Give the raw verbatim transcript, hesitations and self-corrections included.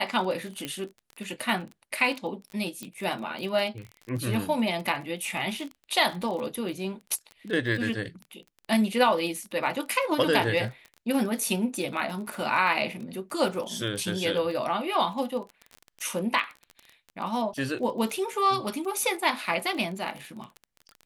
来看，我也是只是就是看开头那几卷吧，因为其实后面感觉全是战斗了，就已经对对对对，就呃，你知道我的意思对吧？就开头就感觉有很多情节嘛，也很可爱，什么就各种情节都有，然后越往后就纯打。然后我我听说我听说现在还在连载是吗？